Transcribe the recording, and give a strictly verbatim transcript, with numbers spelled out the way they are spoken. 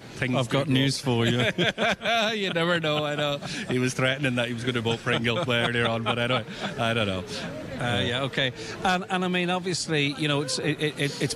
Things I've got news for you. You never know, I know. He was threatening that he was going to vote Pringle earlier on, but anyway, I don't know. Uh, yeah, okay. And, and I mean, obviously, you know, it's it, it, it's